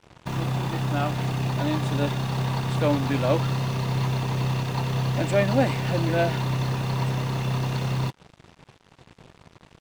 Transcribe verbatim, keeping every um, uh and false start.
now and into the stone below and drain away. And uh,